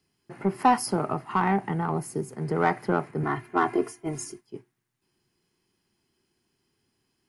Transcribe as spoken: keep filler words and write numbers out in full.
Professor of Higher Analysis and Director of the Mathematics Institute.